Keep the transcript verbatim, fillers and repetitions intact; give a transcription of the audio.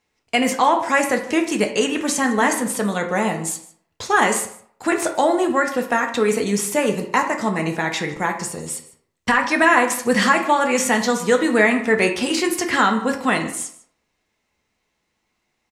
And is all priced at fifty to eighty percent less than similar brands. Plus, Quince only works with factories that use safe and ethical manufacturing practices. Pack your bags with high-quality essentials you'll be wearing for vacations to come with Quince.